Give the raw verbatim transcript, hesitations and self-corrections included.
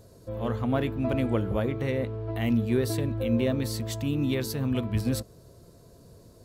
और हमारी company world wide है एंड यूएसए इंडिया में सिक्सटीन ईयर से हम लोग बिजनेस